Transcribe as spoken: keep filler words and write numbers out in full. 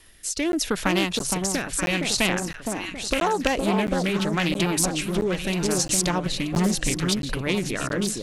stands for financial success, I understand. But I'll bet you never made your money doing such foolish things as establishing newspapers in graveyards.